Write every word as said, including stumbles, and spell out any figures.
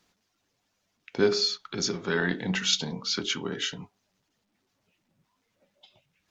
This is a very interesting situation.